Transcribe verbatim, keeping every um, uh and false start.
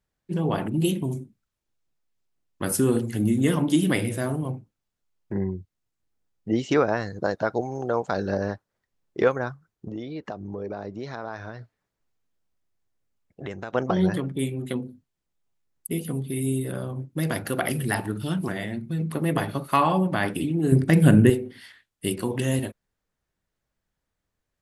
Cái đó hoài đúng ghét luôn. Mà xưa hình như nhớ không chí với mày hay sao đúng không? Ừ, dí xíu à, tại ta cũng đâu phải là yếu lắm đâu, dí tầm mười bài dí hai bài thôi, điểm ta vẫn bảy Đấy, mà. trong khi trong chứ trong khi ờ, mấy bài cơ bản mình làm được hết mà mấy- có mấy bài khó khó, mấy bài kiểu như tán hình đi thì câu D nè,